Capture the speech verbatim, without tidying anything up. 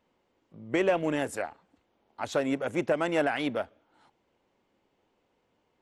بلا منازع عشان يبقى فيه ثمانية لعيبه